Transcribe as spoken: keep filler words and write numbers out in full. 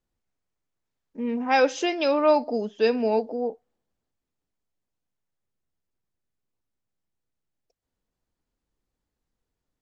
嗯，还有生牛肉骨髓蘑菇。